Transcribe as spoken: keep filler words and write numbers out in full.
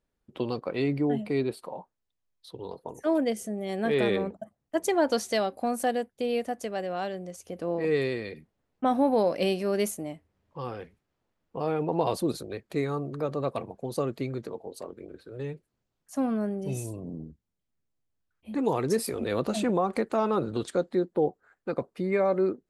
と、なんか営業はい。系ですか？その中の。そうですね。なんかあの、え立場としてはコンサルっていう立場ではあるんですけえ、ど、ええ、まあ、ほぼ営業ですね。はい。あ、まあまあ、そうですよね。提案型だから、まあ、コンサルティングって言えばコンサルティングですよね。そうなんうです。ん。え、でもあれでちすよね。私、はい。マーケターなんで、どっちかっていうと、なんか ピーアール